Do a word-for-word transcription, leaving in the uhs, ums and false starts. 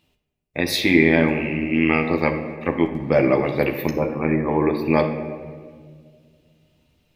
Eh sì, è un- una cosa proprio bella guardare il fondato marino con lo snap.